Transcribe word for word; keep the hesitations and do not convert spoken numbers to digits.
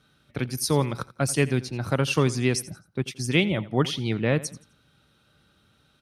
традиционных, а следовательно хорошо известных точек зрения больше не является